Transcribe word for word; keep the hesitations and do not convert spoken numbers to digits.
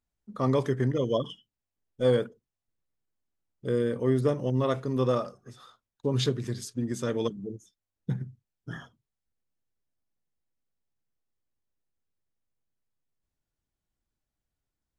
Kangal köpeğim de var. Evet. Ee, o yüzden onlar hakkında da konuşabiliriz, bilgi sahibi olabiliriz.